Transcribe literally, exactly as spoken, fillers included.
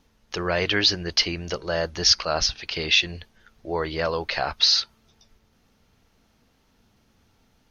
The riders in the team that led this classification wore yellow caps.